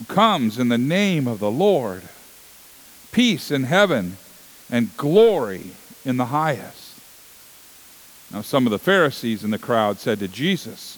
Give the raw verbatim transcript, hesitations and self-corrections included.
comes in the name of the Lord. Peace in heaven and glory in the highest. Now some of the Pharisees in the crowd said to Jesus,